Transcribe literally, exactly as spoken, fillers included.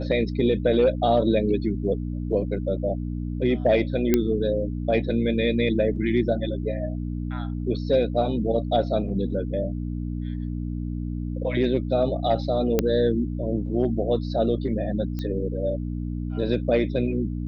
Science के लिए पहले आर लैंग्वेज यूज हुआ करता था, तो ये पाइथन यूज हो रहा है, पाइथन में नए नए लाइब्रेरीज आने लगे हैं, उससे काम बहुत आसान होने लगा है। और ये जो काम आसान हो रहा है वो बहुत सालों की मेहनत से हो रहा है। जैसे पाइथन